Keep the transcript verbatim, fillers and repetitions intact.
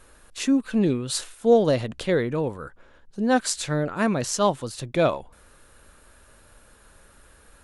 two canoes full they had carried over. The next turn I myself was to go.